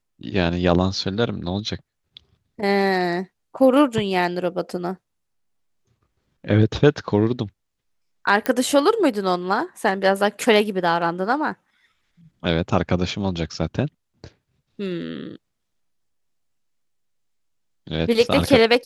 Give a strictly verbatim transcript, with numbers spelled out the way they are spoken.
Yani yalan söylerim, ne olacak? He, korurdun yani robotunu. Evet evet, korurdum. Arkadaş olur muydun onunla? Sen biraz daha köle gibi davrandın ama. Evet, arkadaşım olacak zaten. Hmm. Evet, Birlikte arka kelebek